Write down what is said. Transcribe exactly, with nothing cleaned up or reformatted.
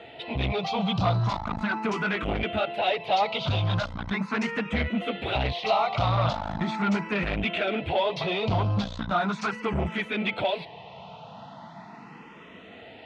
Dinge so wie Punkrock-Konzerte oder der grüne Parteitag. Ich regel das mit links, wenn ich den Typen zum Preis schlag. Ah, ich will mit der Handycam einen Porn drehen und mische deine Schwester Roofies in die Kon...